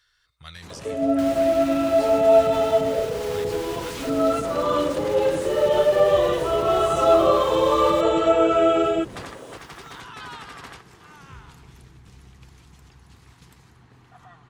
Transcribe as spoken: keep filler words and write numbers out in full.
My name is